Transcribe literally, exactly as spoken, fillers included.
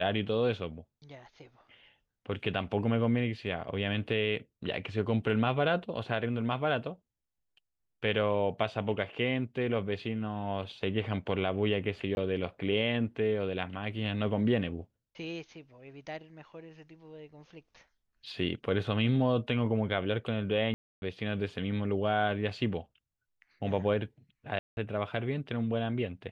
y todo eso, pues. Ya, sí, pues. Porque tampoco me conviene que sea, obviamente, ya que se compre el más barato, o sea, arriendo el más barato, pero pasa poca gente, los vecinos se quejan por la bulla, qué sé yo, de los clientes o de las máquinas, no conviene, pues. Sí, sí, pues evitar mejor ese tipo de conflicto. Sí, por eso mismo tengo como que hablar con el dueño, vecinos de ese mismo lugar y así, pues, como para Ya. poder, además de trabajar bien, tener un buen ambiente.